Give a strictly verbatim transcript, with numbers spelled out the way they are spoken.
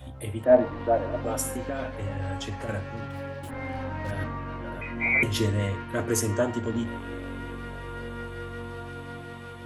evitare di usare la plastica e cercare appunto di eleggere rappresentanti politici